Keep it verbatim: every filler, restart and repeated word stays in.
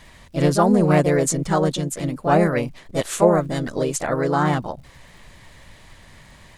It is only where there is intelligence and inquiry that four of them at least are reliable.